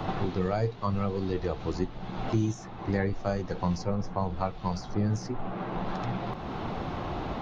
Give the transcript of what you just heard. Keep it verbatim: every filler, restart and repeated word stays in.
Will the Right Honourable Lady Opposite please clarify the concerns from her constituency?